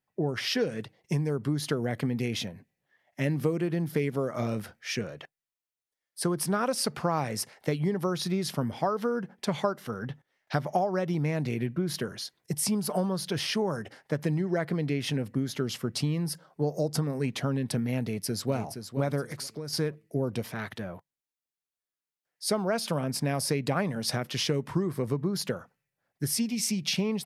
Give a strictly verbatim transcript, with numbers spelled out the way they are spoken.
or should in their booster recommendation, and voted in favor of should. So it's not a surprise that universities from Harvard to Hartford have already mandated boosters. It seems almost assured that the new recommendation of boosters for teens will ultimately turn into mandates as well, whether explicit or de facto. Some restaurants now say diners have to show proof of a booster. The C D C changed